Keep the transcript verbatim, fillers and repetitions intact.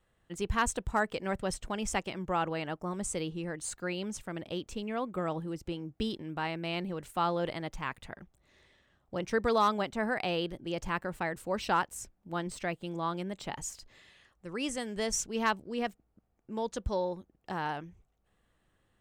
As he passed a park at Northwest twenty-second and Broadway in Oklahoma City, he heard screams from an eighteen-year-old girl who was being beaten by a man who had followed and attacked her. When Trooper Long went to her aid, the attacker fired four shots, one striking Long in the chest. The reason this, we have we have multiple uh,